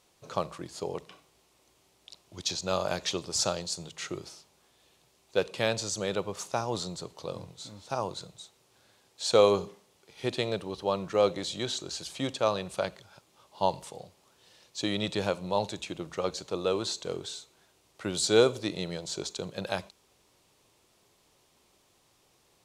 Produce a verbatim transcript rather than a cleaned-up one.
country thought, which is now actually the science and the truth, that cancer is made up of thousands of clones, mm-hmm. thousands. So hitting it with one drug is useless. It's futile, in fact, harmful. So you need to have a multitude of drugs at the lowest dose, preserve the immune system, and act